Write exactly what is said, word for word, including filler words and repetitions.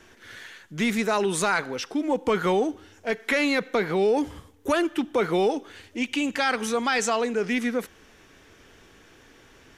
Dívida à Luz Águas, como a pagou, a quem a pagou, quanto pagou e que encargos a mais além da dívida